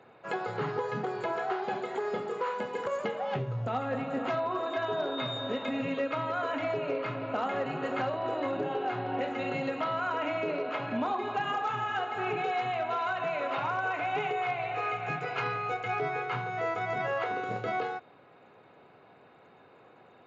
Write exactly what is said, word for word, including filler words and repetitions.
तारीख चौदा एप्रिल माहे, तारीख चौदा एप्रिल माहे, महुगावात गे वारे वाहे.